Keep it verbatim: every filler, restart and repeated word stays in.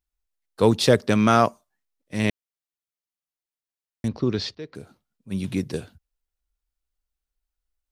Go check them out and include a sticker when you get the